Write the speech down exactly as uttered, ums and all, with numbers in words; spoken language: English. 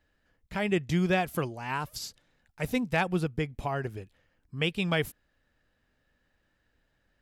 kind of do that for laughs. I think that was a big part of it. Making my